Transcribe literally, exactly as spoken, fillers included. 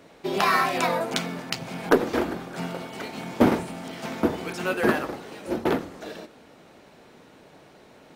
What's another animal?